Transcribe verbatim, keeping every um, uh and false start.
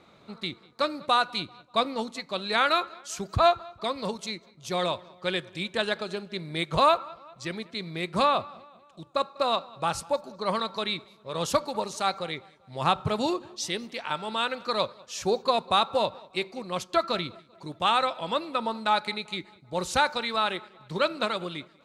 कंग पाती कंग होची कल्याण सुख कंग होची जल कहले दीटा जाक जमती मेघ जेमिति मेघ उत्तप्त बाष्प को ग्रहण करी रस को वर्षा करे महाप्रभु सेमती आम मानकर शोक पाप एकु नष्ट करी कृपार अमंद मंदाकिनी की वर्षा करिवारे धुरंधर बोली